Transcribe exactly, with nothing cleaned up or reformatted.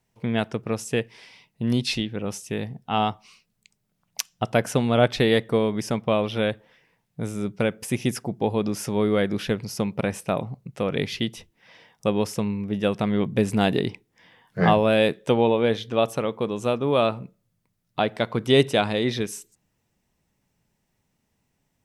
mňa to proste ničí proste. A, a tak som radšej, ako by som povedal, že pre psychickú pohodu svoju aj duševnú som prestal to riešiť, lebo som videl tam ju beznádej. Hej. Ale to bolo, vieš, dvadsať rokov dozadu a aj ako dieťa, hej, že